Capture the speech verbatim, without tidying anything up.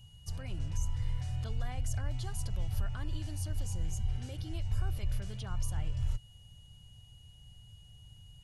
springs. The legs are adjustable for uneven surfaces, making it perfect for the job site.